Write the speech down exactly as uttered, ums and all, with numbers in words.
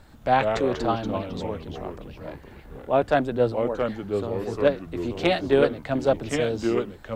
back, back to a time, time when it was working properly. Right. A lot of times it doesn't work. It doesn't so work. If, that, if you can't do it and it comes up and says,